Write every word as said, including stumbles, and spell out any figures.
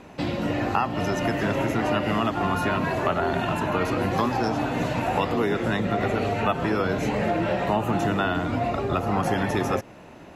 Ah, pues es que tienes que seleccionar primero la promoción para hacer todo eso. Entonces, otro video también que tengo que hacer rápido es cómo funcionan las promociones y esas.